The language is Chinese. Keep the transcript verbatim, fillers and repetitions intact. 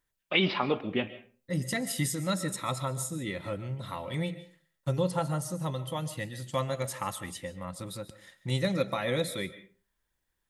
非常的普遍。哎，这样其实那些茶餐室也很好，因为很多茶餐室他们赚钱就是赚那个茶水钱嘛，是不是？你这样子摆热水，